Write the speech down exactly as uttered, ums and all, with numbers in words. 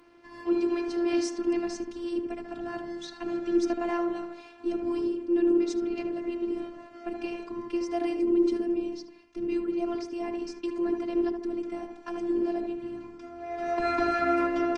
Un diumenge més tornem a ser aquí per a parlar-nos en el temps de paraula i avui no només obrirem la Bíblia perquè, com que és darrer diumenge de mes, també obrirem els diaris i comentarem l'actualitat a la llum de la Bíblia.